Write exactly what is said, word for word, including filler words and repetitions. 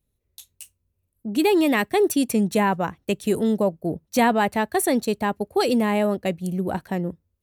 Gidan yana kan titin Jaba da ke Ungwaggo. Jaba ta kasance ta fi ko'ina yawan ƙabilu a Kano.